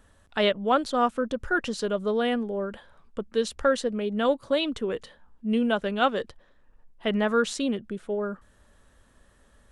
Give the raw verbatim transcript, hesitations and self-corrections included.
I at once offered to purchase it of the landlord, but this person made no claim to it, knew nothing of it, had never seen it before.